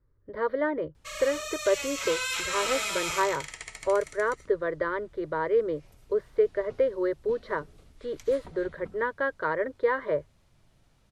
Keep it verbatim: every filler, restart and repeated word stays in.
धवला ने त्रस्त पति को ढाढ़स बंधाया और प्राप्त वरदान के बारे में उससे कहते हुए पूछा कि इस दुर्घटना का कारण क्या है।